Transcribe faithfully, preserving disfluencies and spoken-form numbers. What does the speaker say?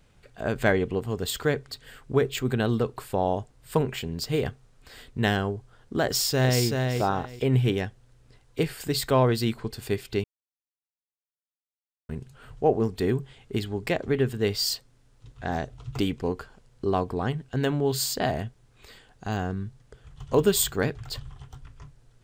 a variable of other script, which we're going to look for functions here. Now, let's say, let's say that in here, if the score is equal to fifty, what we'll do is we'll get rid of this uh, debug log line, and then we'll say um, other script